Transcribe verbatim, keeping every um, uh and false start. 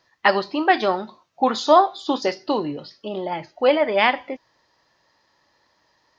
Agustín Bayón cursó sus estudios en la Escuela de Artes